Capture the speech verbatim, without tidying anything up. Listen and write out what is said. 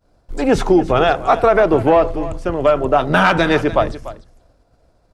Me desculpa, né? Através do voto, você não vai mudar nada nesse país.